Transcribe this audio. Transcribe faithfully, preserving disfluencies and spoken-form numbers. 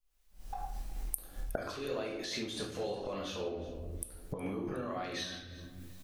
A clear light seems to fall upon us all when we open our eyes